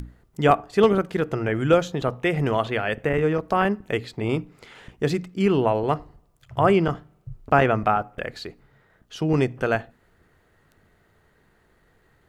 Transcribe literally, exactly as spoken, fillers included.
Ja silloin kun sä oot kirjoittanut ne ylös, niin sä oot tehnyt asiaa eteen jo jotain, eiks niin? Ja sit illalla, aina päivän päätteeksi, suunnittele